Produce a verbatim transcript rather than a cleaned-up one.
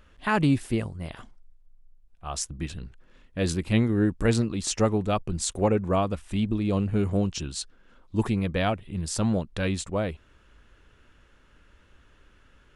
"How do you feel now?" asked the bittern, as the kangaroo presently struggled up and squatted rather feebly on her haunches, looking about in a somewhat dazed way.